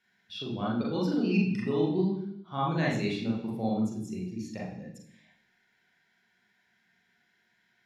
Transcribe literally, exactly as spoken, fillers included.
So one, but also to lead global harmonization of performance and safety standards.